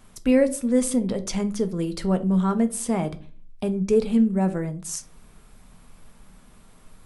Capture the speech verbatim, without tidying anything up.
Spirits listened attentively to what Muhammad said and did him reverence.